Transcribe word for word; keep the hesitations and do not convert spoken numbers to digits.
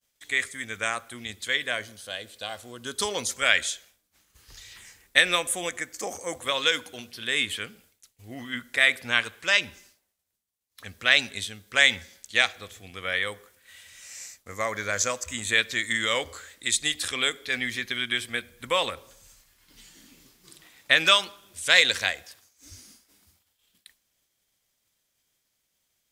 kreeg u inderdaad toen in tweeduizend vijf daarvoor de Tollensprijs. En dan vond ik het toch ook wel leuk om te lezen hoe u kijkt naar het plein. Een plein is een plein. Ja, dat vonden wij ook. We wouden daar Zatkin zetten, u ook. Is niet gelukt en nu zitten we er dus met de ballen. En dan veiligheid.